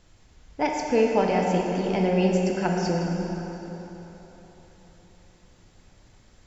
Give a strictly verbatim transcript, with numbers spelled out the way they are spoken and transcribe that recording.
Let's pray for their safety and the rains to come soon.